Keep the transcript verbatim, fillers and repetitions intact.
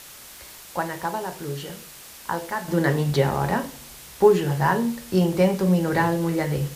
Quan acaba la pluja, al cap d'una mitja hora, pujo a dalt i intento minorar el mullader.